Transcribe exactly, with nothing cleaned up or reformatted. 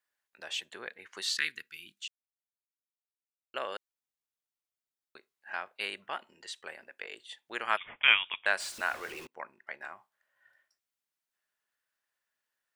That should do it. If we save the page, load, we have a button display on the page. We don't have, that's not really important right now.